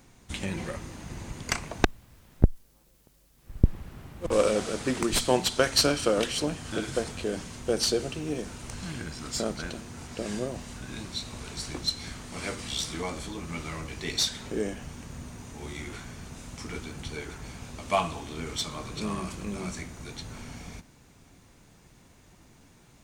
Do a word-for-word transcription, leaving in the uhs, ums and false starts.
Canberra. Well, a, a big response back so far, actually. Yes. Back uh, about seventy, yeah. Yes, that's so it's done, done well. Yes, all these things. What happens is you either fill them when they're on your desk, yeah, or you put it into a bundle to do at some other time. Mm, and mm. I think that